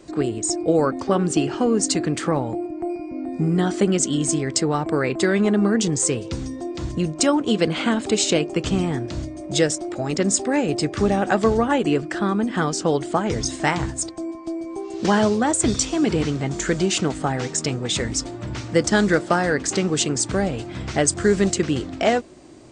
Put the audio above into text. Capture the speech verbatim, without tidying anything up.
squeeze, or clumsy hose to control. Nothing is easier to operate during an emergency. You don't even have to shake the can. Just point and spray to put out a variety of common household fires fast. While less intimidating than traditional fire extinguishers, the Tundra Fire Extinguishing Spray has proven to be every